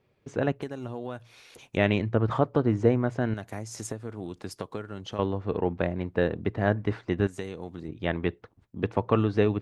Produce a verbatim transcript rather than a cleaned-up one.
اسالك كده اللي هو يعني انت بتخطط ازاي مثلا انك عايز تسافر وتستقر ان شاء الله في اوروبا؟ يعني انت بتهدف لده ازاي او بزي يعني بت... بتفكر له ازاي